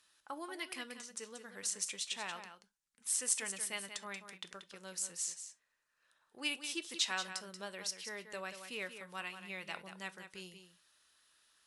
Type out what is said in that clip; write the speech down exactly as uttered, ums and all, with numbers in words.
A woman had come in to deliver her sister's child, sister in a sanatorium for tuberculosis. We to keep the child until the mother is cured, though I fear from what I hear that will never be.